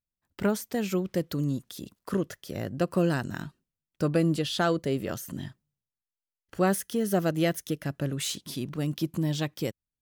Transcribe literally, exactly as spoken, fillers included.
Proste, żółte tuniki, krótkie, do kolana. To będzie szał tej wiosny. Płaskie, zawadiackie kapelusiki, błękitne żakiety.